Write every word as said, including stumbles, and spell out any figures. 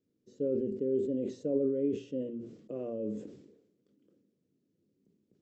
so that there's an acceleration of